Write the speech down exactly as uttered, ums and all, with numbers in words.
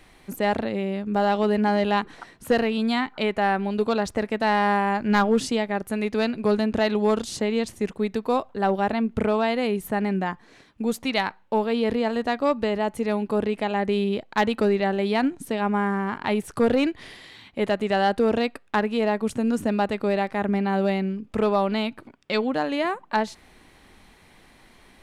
zehar e, badago dena dela zer egina eta munduko lasterketa nagusiak hartzen dituen Golden Trail World Series zirkuituko laugarren proba ere izanen da. Guztira, hogei herrialdetako bederatziehun korrikalari ariko dira lehian, Zegama aizkorrin, eta tiradatu horrek argi erakusten du zenbateko erakarmena duen proba honek. Eguraldia, as